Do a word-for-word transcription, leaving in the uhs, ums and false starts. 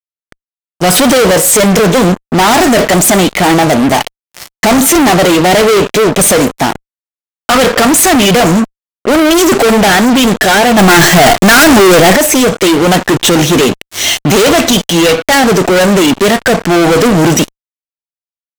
வசுதேவர் சென்றதும் நாரதர் கம்சனை காண வந்தார். கம்சன் அவரை வரவேற்று உபசரித்தான். அவர் கம்சனிடம், உன் மீது கொண்ட அன்பின் காரணமாக நான் ஒரு ரகசியத்தை உனக்கு சொல்கிறேன். தேவகிக்கு எட்டாவது குழந்தை பிறக்கப் போவது உறுதி.